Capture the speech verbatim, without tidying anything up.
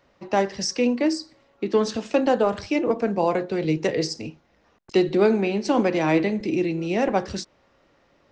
tyd geskenk is, het ons gevind dat daar geen openbare toilette is nie. Dit dwing mense om by die heiding te urineer wat